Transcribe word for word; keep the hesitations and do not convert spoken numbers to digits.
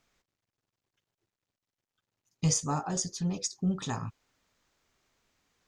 Es war also zunächst unklar.